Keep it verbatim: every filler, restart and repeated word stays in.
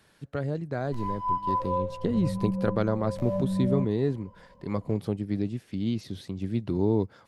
pra realidade, né? Porque tem gente que é isso, tem que trabalhar o máximo possível mesmo, tem uma condição de vida difícil, se endividou,